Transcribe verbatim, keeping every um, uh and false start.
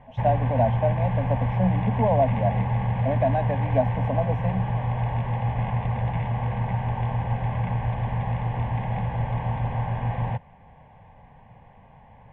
कुठे राजकारणी आहेत, त्यांचा पक्ष हिंदुत्ववादी आहे, त्यामुळे त्यांना त्याची जास्त समज असेल.